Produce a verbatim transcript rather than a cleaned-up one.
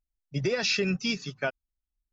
l'idea scientifica